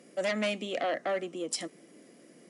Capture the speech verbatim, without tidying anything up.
So there may be or already be a template.